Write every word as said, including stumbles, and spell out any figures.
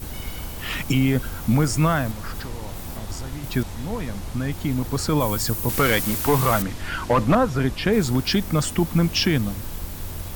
І ми знаємо, що в завіті з Ноєм, на який ми посилалися в попередній програмі, одна з речей звучить наступним чином.